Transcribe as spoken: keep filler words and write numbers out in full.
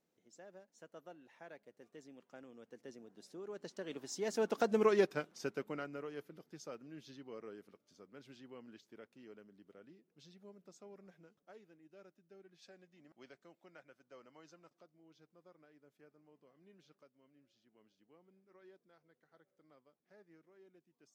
حسابها ستظل الحركة تلتزم القانون وتلتزم الدستور وتشتغل في السياسة وتقدم رؤيتها. ستكون عندنا رؤية في الاقتصاد. من مش نجيبوها الرؤية في الاقتصاد؟ مش نجيبوها من الاشتراكية ولا من الليبرالية، مش نجيبوها من تصور نحن. أيضا إدارة الدولة للشأن الديني، وإذا كنا احنا في الدولة ما يلزمنا نقدموا وجهة نظرنا أيضا في هذا الموضوع. منين مش نقدموها؟ منين مش نجيبوها؟ مش نجيبوها من رؤيتنا احنا كحركة النهضة. هذه الرؤية التي